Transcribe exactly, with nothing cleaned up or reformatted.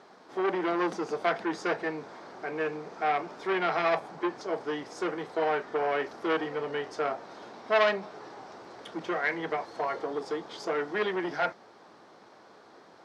forty dollars as a factory second, and then um, three and a half bits of the seventy-five by thirty millimeter pine, which are only about five dollars each. So really, really happy.